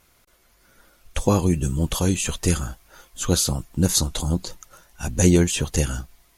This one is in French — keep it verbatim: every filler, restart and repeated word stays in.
trois rue de Montreuil sur Thérain, soixante, neuf cent trente à Bailleul-sur-Thérain